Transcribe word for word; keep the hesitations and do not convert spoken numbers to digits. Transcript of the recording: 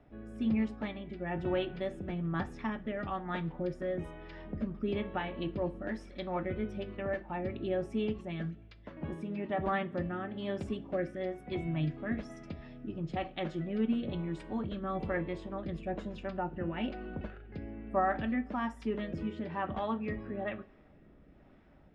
Seniors planning to graduate this May must have their online courses completed by April first in order to take the required E O C exam. The senior deadline for non-E O C courses is May first. You can check Edgenuity in your school email for additional instructions from Doctor White. For our underclass students, you should have all of your credit